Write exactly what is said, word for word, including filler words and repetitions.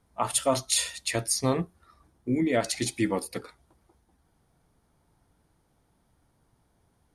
авч гарч чадсан нь үүний ач гэж би боддог.